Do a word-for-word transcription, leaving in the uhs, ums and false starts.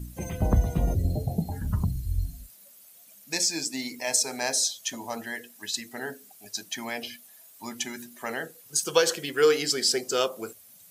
This is the S M S two hundred receipt printer. It's a two inch Bluetooth printer. This device can be really easily synced up with